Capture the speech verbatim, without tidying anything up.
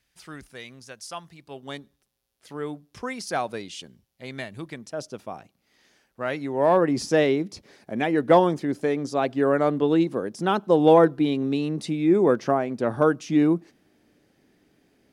through things that some people went through pre-salvation. Amen. Who can testify? Right? You were already saved, and now you're going through things like you're an unbeliever. It's not the Lord being mean to you or trying to hurt you.